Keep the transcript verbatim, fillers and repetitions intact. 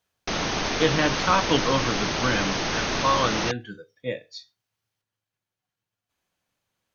It had toppled over the brim and fallen into the pit.